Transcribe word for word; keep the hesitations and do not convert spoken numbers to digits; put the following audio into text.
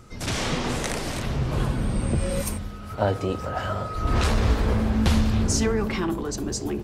I deep for the house. Serial cannibalism is linked